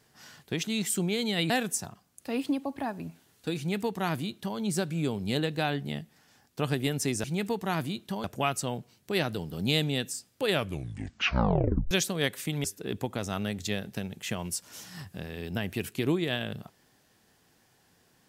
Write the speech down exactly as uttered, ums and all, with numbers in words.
to jeśli ich sumienia i serca to ich nie poprawi. To ich nie poprawi, to oni zabiją nielegalnie, trochę więcej za nie poprawi, to zapłacą, pojadą do Niemiec, pojadą do Czech. Zresztą jak w filmie jest pokazane, gdzie ten ksiądz y, najpierw kieruje